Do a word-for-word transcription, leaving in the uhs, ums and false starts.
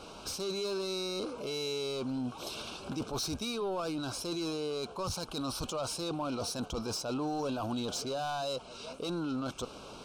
serie de eh, dispositivos, hay una serie de cosas que nosotros hacemos en los centros de salud, en las universidades, en nuestros